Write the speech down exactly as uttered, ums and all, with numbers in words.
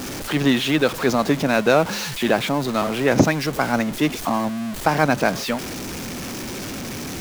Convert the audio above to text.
privilégié de représenter le Canada. J'ai eu la chance de nager à cinq Jeux paralympiques en paranatation.